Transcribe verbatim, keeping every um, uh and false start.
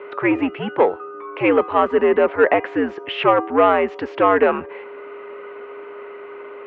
crazy people. Kayla posited of her ex's sharp rise to stardom.